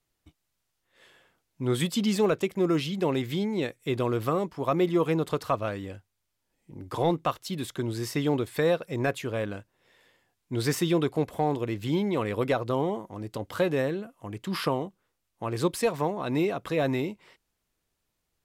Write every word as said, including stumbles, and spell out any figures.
Nous utilisons la technologie dans les vignes et dans le vin pour améliorer notre travail. Une grande partie de ce que nous essayons de faire est naturelle. Nous essayons de comprendre les vignes en les regardant, en étant près d'elles, en les touchant, en les observant année après année,